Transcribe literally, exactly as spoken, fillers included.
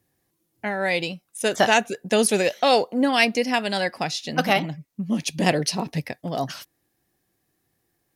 Alrighty. So, so that's, those were the, oh, no, I did have another question. Okay. On a much better topic. Well,